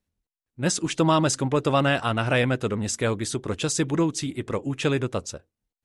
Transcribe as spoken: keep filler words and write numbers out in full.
Dnes už to máme zkompletované a nahrajeme to do městského gisu pro časy budoucí i pro účely dotace.